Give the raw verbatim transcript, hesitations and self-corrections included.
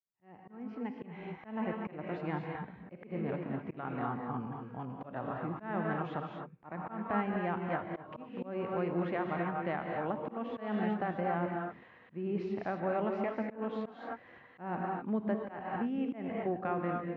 No ensinnäkin tällä hetkellä tosiaan epidemiologinen tilanne on, on, on todella hyvä, on menossa parempaan päin ja, ja voi, voi uusia variantteja olla tulossa ja myös tämä B A viisi voi olla sieltä tulossa. Uh, mutta että viiden kuukauden